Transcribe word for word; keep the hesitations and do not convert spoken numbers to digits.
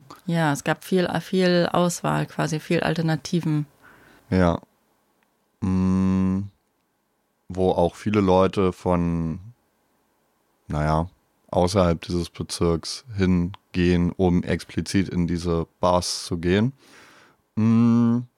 Ja, es gab viel, viel Auswahl quasi, viel Alternativen. Ja. Mm, wo auch viele Leute von, naja, außerhalb dieses Bezirks hingehen, um explizit in diese Bars zu gehen. Mm,